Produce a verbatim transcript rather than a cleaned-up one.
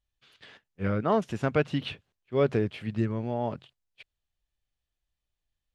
Et euh, non, c'était sympathique. Tu vois, t'as- tu vis des moments.